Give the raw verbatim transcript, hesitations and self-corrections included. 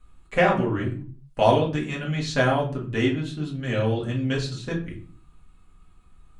cavalry followed the enemy south of Davis's Mill in Mississippi.